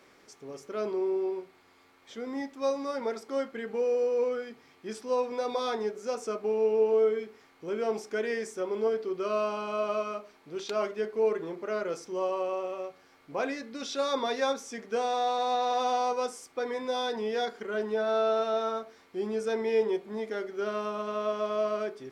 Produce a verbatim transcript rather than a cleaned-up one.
страну. Шумит волной морской прибой и словно манит за собой. Плывем скорей со мной туда, душа, где корнем проросла. Болит душа моя всегда, воспоминания храня, и не заменит никогда